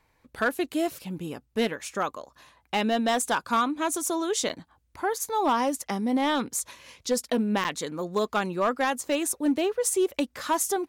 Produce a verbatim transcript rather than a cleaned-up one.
Perfect gift can be a bitter struggle. M M S dot com has a solution. Personalized M and M's. Just imagine the look on your grad's face when they receive a custom